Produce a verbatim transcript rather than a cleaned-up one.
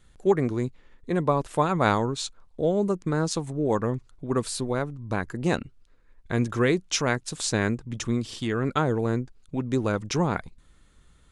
Accordingly, in about five hours, all that mass of water would have swept back again, and great tracts of sand between here and Ireland would be left dry.